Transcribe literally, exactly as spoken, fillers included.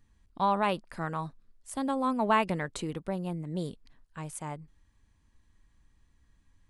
All right, Colonel. Send along a wagon or two to bring in the meat, I said.